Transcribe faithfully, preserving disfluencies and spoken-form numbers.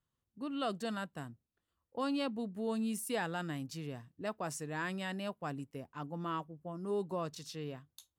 Goodluck Jonathan, onye bụbu onye isi ala Naịjirịa, lekwasịrị anya n'ịkwalite agụmakwụkwọ n'oge ọchịchị ya.